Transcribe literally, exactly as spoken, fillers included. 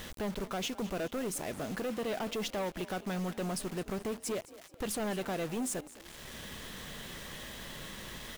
Pentru ca și cumpărătorii să aibă încredere, aceștia au aplicat mai multe măsuri de protecție. Persoanele care vin să